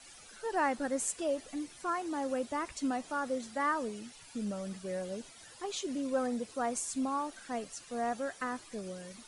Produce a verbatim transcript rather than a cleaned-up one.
Could I but escape and find my way back to my father's valley, he moaned wearily, I should be willing to fly small kites forever afterward.